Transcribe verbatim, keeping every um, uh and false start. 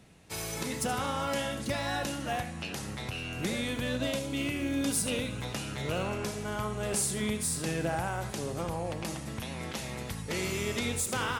Guitar and Cadillac, revealing music, running down the streets that I call home. It eats my